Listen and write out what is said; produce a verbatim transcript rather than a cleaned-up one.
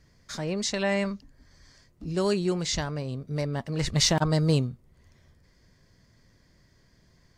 החיים שלהם לא יהיו משעממים. משעממים.